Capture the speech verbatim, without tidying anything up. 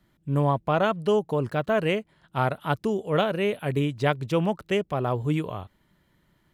ᱱᱚᱣᱟ ᱯᱟᱨᱟᱵᱽ ᱫᱚ ᱠᱳᱞᱠᱟᱛᱟ ᱨᱮ ᱟᱨ ᱟᱹᱛᱩ ᱚᱲᱟᱜ ᱨᱮ ᱟᱹᱰᱤ ᱡᱟᱠᱡᱚᱢᱚᱠ ᱛᱮ ᱯᱟᱞᱟᱣ ᱦᱩᱭᱩᱜᱼᱟ ᱾